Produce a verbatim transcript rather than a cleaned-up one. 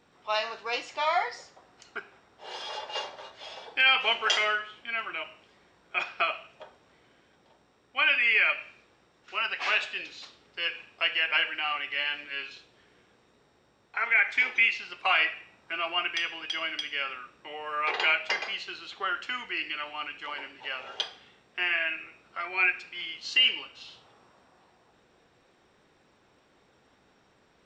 Playing with race cars? Yeah, bumper cars. You never know. Uh, one of the uh, one of the questions that I get every now and again is, I've got two pieces of pipe and I want to be able to join them together, or I've got two pieces of square tubing and I want to join them together, and I want it to be seamless.